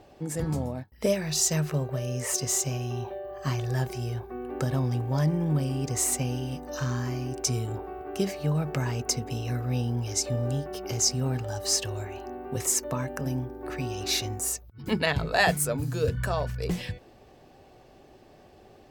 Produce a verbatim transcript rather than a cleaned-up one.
and more. There are several ways to say I love you, but only one way to say I do. Give your bride-to-be a ring as unique as your love story with Sparkling Creations. Now that's some good coffee.